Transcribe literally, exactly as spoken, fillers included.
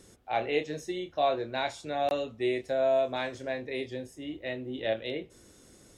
an agency called the National Data Management Agency, N D M A.